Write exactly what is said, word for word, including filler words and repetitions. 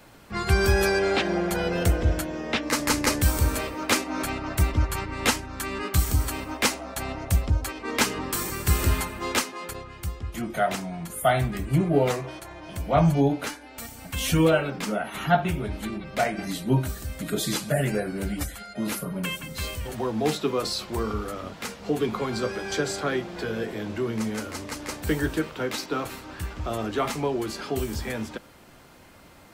You can find the new world in one book. I'm sure you are happy when you buy this book because it's very, very, very good for many things. Where most of us were uh, holding coins up at chest height uh, and doing uh, fingertip type stuff, uh, Giacomo was holding his hands down.